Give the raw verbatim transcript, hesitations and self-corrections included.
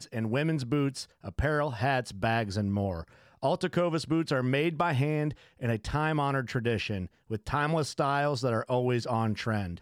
and women's boots, apparel, hats, bags, and more. Alta-Covas boots are made by hand in a time-honored tradition with timeless styles that are always on trend.